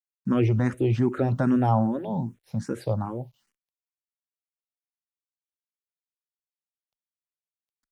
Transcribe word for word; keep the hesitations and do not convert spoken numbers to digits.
No Gilberto Gil cantando na ONU, sensacional.